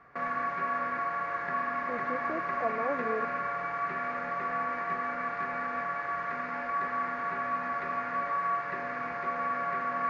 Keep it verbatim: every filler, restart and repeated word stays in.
Включите канал Мир.